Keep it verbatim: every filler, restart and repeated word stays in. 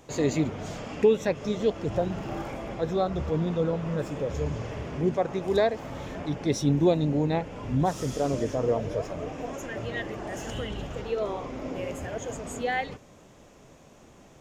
Es decir, todos aquellos que están ayudando, poniendo al hombre en una situación muy particular y que sin duda ninguna, más temprano que tarde vamos a salir. ¿Cómo se mantiene la articulación con el Ministerio de Desarrollo Social?